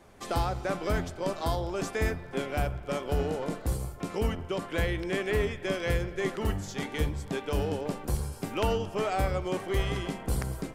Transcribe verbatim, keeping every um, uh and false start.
Staat Den Brugstrot alles dit te rep en roer. Groeit op klein in iedereen, die goed zich inste door. Lol voor arm of vrij,